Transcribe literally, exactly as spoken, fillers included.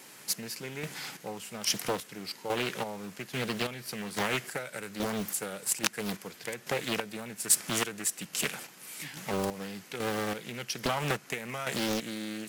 smislili. Ovo su naši prostori u školi. U pitanju je radionica mozaika, radionica slikanja portreta i radionica izrade stikera. Inače, glavna tema i